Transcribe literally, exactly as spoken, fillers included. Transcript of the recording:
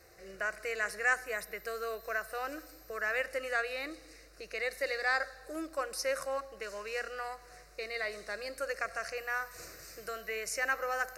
Darte las gracias de todo corazón por haber tenido a bien y querer celebrar un consejo de gobierno en el Ayuntamiento de Cartagena donde se han aprobado